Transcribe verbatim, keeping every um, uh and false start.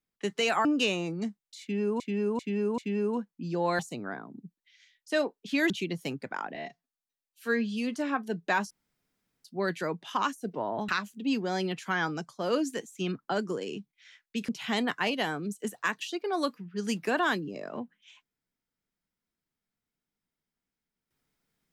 that they are bringing to, to, to, to your dressing room. So here's you to think about it. For you to have the best wardrobe possible, you have to be willing to try on the clothes that seem ugly, because ten items is actually going to look really good on you.